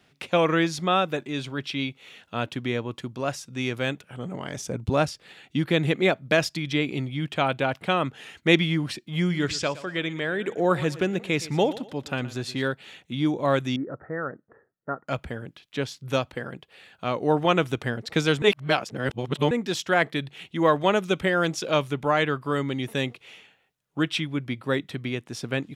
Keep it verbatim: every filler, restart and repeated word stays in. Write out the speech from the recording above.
charisma that is Richie uh, to be able to bless the event. I don't know why I said bless. You can hit me up, best d j in utah dot com. Maybe you you yourself are getting married, or has been the case multiple times this year. You are the apparent. Not a parent, just the parent, uh, or one of the parents, because there's no getting distracted. You are one of the parents of the bride or groom, and you think, Richie would be great to be at this event. You